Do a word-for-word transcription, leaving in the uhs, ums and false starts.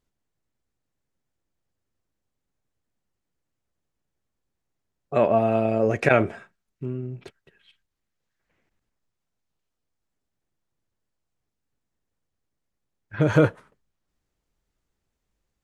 Oh, uh, like kind of. mm,